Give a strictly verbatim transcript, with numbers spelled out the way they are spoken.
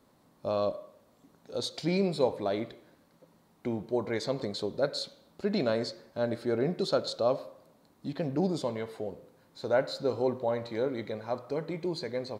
uh, uh, streams of light to portray something. So that's pretty nice, and if you're into such stuff, you can do this on your phone. So that's the whole point here. You can have thirty-two seconds of